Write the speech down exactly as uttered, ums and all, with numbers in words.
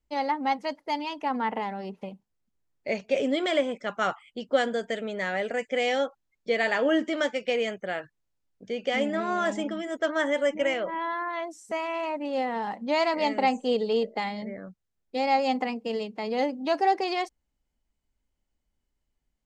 Yo, las maestras te tenían que amarrar, ¿oíste? Es que, y no, y me les escapaba. Y cuando terminaba el recreo, yo era la última que quería entrar. Yo dije, ay, no, cinco Mm, minutos más de recreo. no, en serio. Yo era bien En tranquilita. ¿Eh? serio. Yo era bien tranquilita. Yo, yo creo que yo